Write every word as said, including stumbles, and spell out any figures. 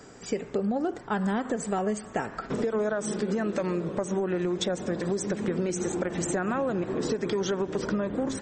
«Серп и молот» она отозвалась так. Первый раз студентам позволили участвовать в выставке вместе с профессионалами. Все-таки уже выпускной курс.